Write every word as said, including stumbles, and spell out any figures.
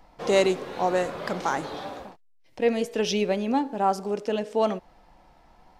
teri ove kampanje. Prema istraživanjima, razgovor telefonom